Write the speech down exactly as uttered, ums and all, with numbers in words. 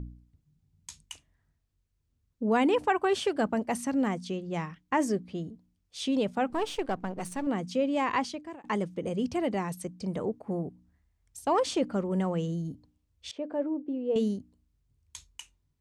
Wane farkon shugaban ƙasar Najeriya? Azikiwe shi ne farkon shugaban ƙasar Najeriya a shekarar alif ɗari tara da sittin da uku. Tsawon shekaru nawa ya yi? Shekaru biyu ya yi.